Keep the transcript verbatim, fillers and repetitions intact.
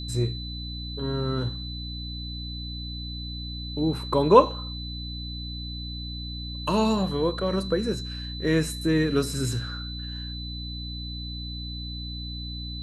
Sí. Uh, uf, ¿Congo? Oh, me voy a acabar los países. Este, los...